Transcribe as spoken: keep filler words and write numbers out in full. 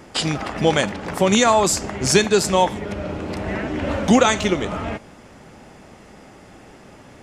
Moment. Von hier aus sind es noch gut ein Kilometer.